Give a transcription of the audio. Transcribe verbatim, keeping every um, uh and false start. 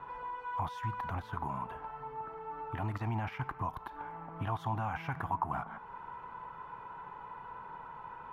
Ensuite, dans la seconde, il en examina chaque porte, il en sonda à chaque recoin.